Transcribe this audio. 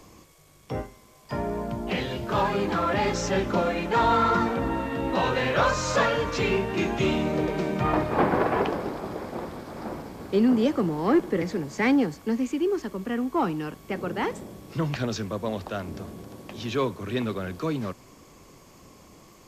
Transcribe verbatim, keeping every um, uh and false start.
El Kohinoor es el Kohinoor, poderoso y chiquitín. En un día como hoy, pero hace unos años, nos decidimos a comprar un Kohinoor. ¿Te acordás? Nunca nos empapamos tanto. Y yo corriendo con el Kohinoor.